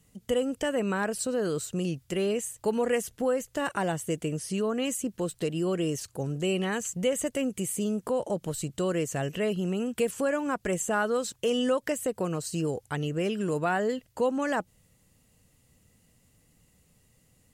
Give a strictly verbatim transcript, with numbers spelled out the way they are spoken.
treinta de marzo de dos mil tres, como respuesta a las detenciones y posteriores condenas de setenta y cinco opositores al régimen que fueron apresados en lo que se conoció a nivel global como la